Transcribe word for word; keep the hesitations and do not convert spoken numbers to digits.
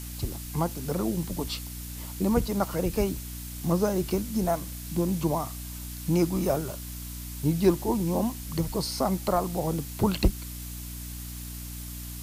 ci la màkk dara wump ko ci li ma ci naqari kay Masaalikul Jinaan doon jumaa néegu yàlla ñu jël ko ñoom def ko central boo xam ne politique